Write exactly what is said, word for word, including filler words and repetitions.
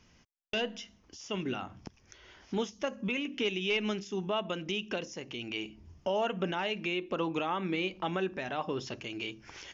सूरज सुंबला मुस्तकबिल के लिए मंसूबा बंदी कर सकेंगे और बनाए गए प्रोग्राम में अमल पैरा हो सकेंगे।